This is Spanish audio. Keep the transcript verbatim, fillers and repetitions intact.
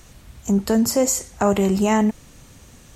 Entonces Aureliano